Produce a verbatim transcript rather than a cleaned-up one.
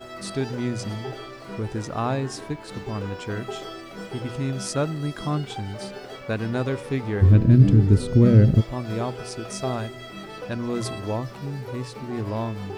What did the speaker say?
stood musing, with his eyes fixed upon the church, he became suddenly conscious that another figure had entered the square upon the opposite side, and was walking hastily along